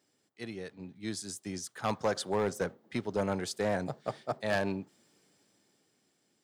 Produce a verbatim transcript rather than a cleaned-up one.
idiot and uses these complex words that people don't understand. And